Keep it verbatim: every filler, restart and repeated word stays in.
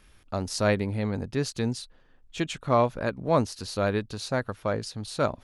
On sighting him in the distance, Chichikov at once decided to sacrifice himself.